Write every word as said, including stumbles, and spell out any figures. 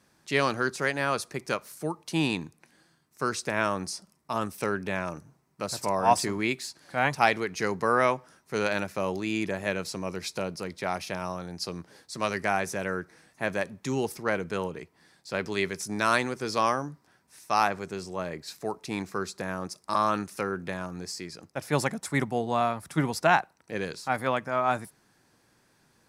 Jalen Hurts right now has picked up fourteen first downs on third down thus That's far awesome. in two weeks. Okay. Tied with Joe Burrow for the N F L lead, ahead of some other studs like Josh Allen and some some other guys that are have that dual threat ability. So I believe it's nine with his arm, five with his legs, fourteen first downs on third down this season. That feels like a tweetable uh, tweetable stat. It is. I feel like that. I